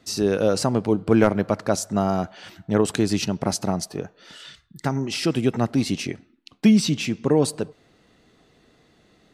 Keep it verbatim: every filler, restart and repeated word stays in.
самый популярный подкаст на русскоязычном пространстве. Там счет идет на тысячи. Тысячи просто